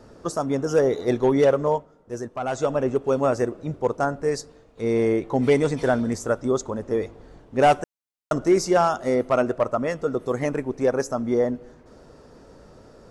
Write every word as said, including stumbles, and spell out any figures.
También desde el gobierno, desde el Palacio Amarillo, podemos hacer importantes eh, convenios interadministrativos con E T B. Grata noticia eh, para el departamento, el doctor Henry Gutiérrez también